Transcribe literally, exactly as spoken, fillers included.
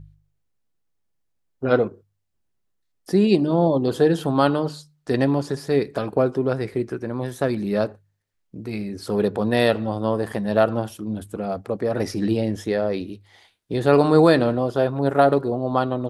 Claro. Sí, no, los seres humanos tenemos ese, tal cual tú lo has descrito, tenemos esa habilidad de sobreponernos, ¿no? De generarnos nuestra propia resiliencia y, y es algo muy bueno, ¿no? O sea, es muy raro que un humano no